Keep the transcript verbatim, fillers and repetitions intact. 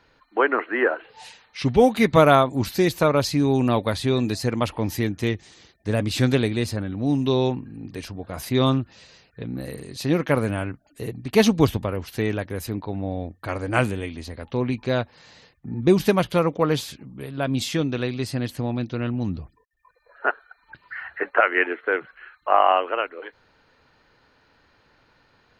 Buenos días. Supongo que para usted esta habrá sido una ocasión de ser más consciente de la misión de la Iglesia en el mundo, de su vocación. Eh, señor cardenal, eh, ¿qué ha supuesto para usted la creación como cardenal de la Iglesia Católica? ¿Ve usted más claro cuál es la misión de la Iglesia en este momento en el mundo? Está bien, usted va al grano, ¿eh?